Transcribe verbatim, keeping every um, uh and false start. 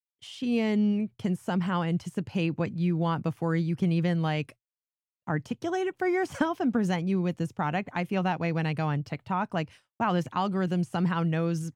Shein can somehow anticipate what you want before you can even like articulate it for yourself and present you with this product. I feel that way when I go on TikTok. Like, wow, this algorithm somehow knows